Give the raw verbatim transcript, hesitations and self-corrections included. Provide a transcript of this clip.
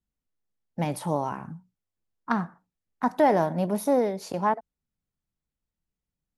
没错啊。啊啊，对了，你不是喜欢